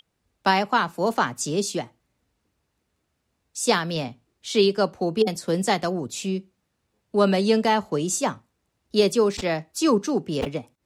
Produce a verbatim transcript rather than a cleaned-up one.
白话佛法节选。下面是一个普遍存在的误区，我们应该回向，也就是救助别人，